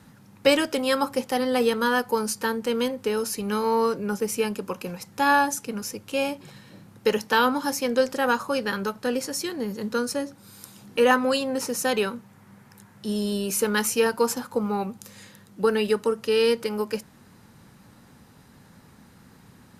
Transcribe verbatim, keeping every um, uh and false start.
pero teníamos que estar en la llamada constantemente, o si no nos decían que por qué no estás, que no sé qué, pero estábamos haciendo el trabajo y dando actualizaciones, entonces era muy innecesario y se me hacía cosas como, bueno, ¿y yo por qué tengo que